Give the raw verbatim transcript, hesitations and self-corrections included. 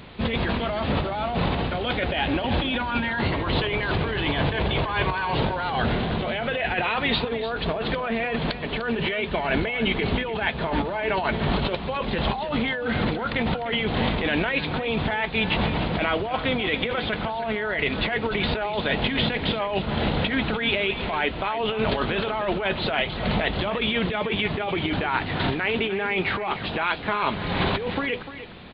Take your foot off the throttle. Now look at that. No feet on there, and we're sitting there cruising at fifty-five miles per hour. So evident, it obviously works. Now let's go ahead and turn the Jake on. And man, you can feel that come right on. So folks, it's all here working for you in a nice clean package. And I welcome you to give us a call here at Integrity Cells at two six zero, two three eight, five thousand or visit our website at w w w dot ninety nine trucks dot com. Feel free to